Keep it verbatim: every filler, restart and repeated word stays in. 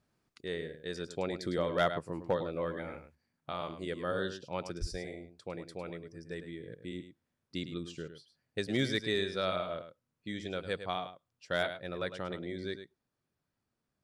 Yeah, yeah. Is a twenty-two-year-old rapper from Portland, Oregon. Um, he emerged onto the scene twenty twenty with his debut at Deep Blue Strips. His music is a uh, fusion of hip-hop, trap, and electronic music.